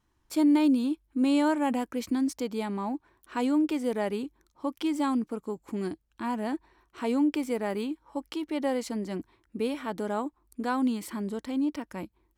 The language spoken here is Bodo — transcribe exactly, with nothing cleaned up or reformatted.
चेन्नाईनि मेयर राधाकृष्णन स्टेडियामआव हायुं गेजेरारि हकी जाउनफोरखौ खुङो आरो हायुं गेजेरारि हकी फेडारेशनजों बे हादोराव गावनि सानज'थायनि थाखाय